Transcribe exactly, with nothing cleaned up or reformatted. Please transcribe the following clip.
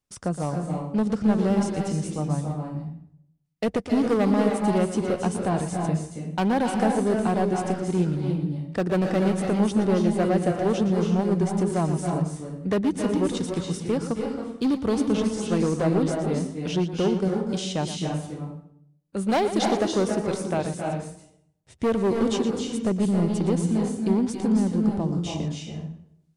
сказал, но вдохновляюсь этими словами. Эта книга ломает стереотипы о старости. Она рассказывает о радостях времени, когда наконец-то можно реализовать отложенные в молодости замыслы, добиться творческих успехов или просто жить в свое удовольствие, жить долго и счастливо. Знаете, что такое суперстарость? В первую очередь стабильное телесное и умственное благополучие.